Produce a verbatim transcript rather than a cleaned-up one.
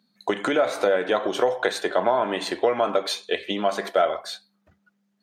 Kuid külastajaid jagus rohkesti ka maamessi kolmandaks ehk viimaseks päevaks.